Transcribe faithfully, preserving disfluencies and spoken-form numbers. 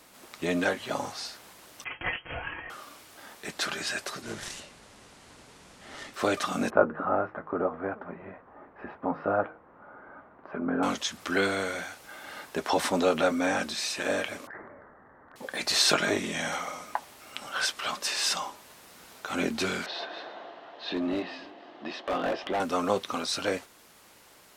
Il y a une alliance. Et tous les êtres de vie. Il faut être en état de grâce, la couleur verte, vous voyez, c'est sponsal. C'est le mélange du bleu, des profondeurs de la mer, du ciel, et du soleil euh, resplendissant. Quand les deux s'unissent, disparaissent l'un dans l'autre, quand le soleil